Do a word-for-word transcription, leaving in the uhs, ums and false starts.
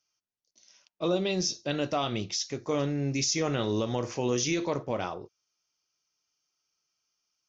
Elements anatòmics que condicionen la morfologia corporal.